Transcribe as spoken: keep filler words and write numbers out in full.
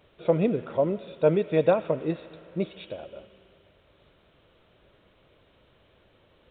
vom Himmel kommt, damit wer davon isst, nicht sterbe.